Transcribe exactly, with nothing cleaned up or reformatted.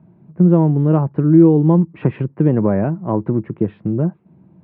Baktığım zaman bunları hatırlıyor olmam şaşırttı beni bayağı. altı buçuk yaşında.